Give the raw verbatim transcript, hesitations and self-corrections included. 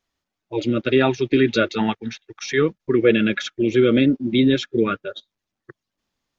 Els materials utilitzats en la construcció provenen exclusivament d'illes croates.